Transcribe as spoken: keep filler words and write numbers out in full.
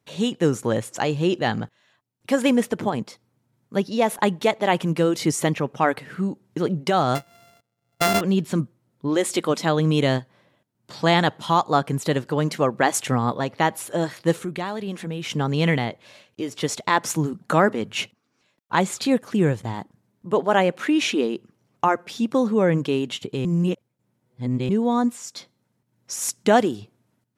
hate those lists. I hate them because they miss the point. Like, yes, I get that I can go to Central Park. Who, like, duh. I don't need some listicle telling me to plan a potluck instead of going to a restaurant. Like, that's uh, the frugality information on the internet is just absolute garbage. I steer clear of that. But what I appreciate are people who are engaged in and nuanced study